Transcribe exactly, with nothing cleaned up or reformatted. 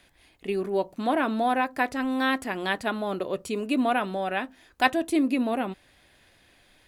Riwruok moro amora kata ng'ato ang'ata mondo otim gimoro amora kata otim gimoro amora